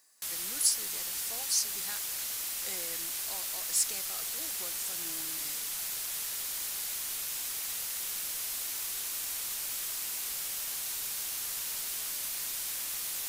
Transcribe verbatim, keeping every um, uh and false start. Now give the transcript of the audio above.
den nutidige, den force, vi har, øh, og, og skaber og grobund for nogle øh,